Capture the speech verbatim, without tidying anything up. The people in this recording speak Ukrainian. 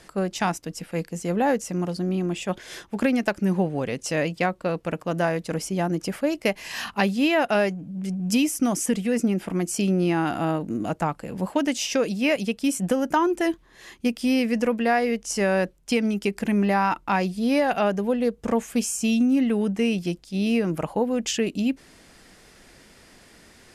часто ці фейки з'являються. Ми розуміємо, що в Україні так не говорять, як перекладають росіяни ті фейки. А є дійсно серйозні інформаційні атаки. Виходить, що є якісь дилетанти, які відробляють темники Кремля, а є доволі професійні люди, які, враховуючи і